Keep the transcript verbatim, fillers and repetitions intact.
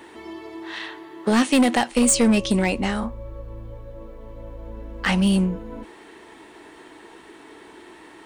Laughing at that face you're making right now. I mean,